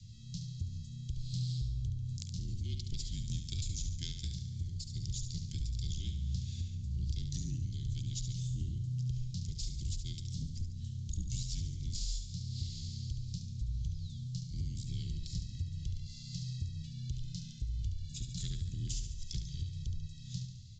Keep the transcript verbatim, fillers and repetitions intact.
Вот последний этаж, уже пятый. Я сказал, что там пять этажей. Вот огромный, конечно, холл. По центру стоит куб. Куб сделан из, ну не знаю, вот, как каракоша такая.